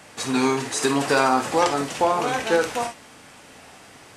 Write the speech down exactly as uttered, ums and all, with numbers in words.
C'était monté à quoi, vingt-trois, vingt-quatre?